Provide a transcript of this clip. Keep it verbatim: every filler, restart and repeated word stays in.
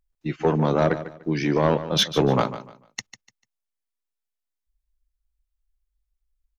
i forma d'arc ogival escalonat.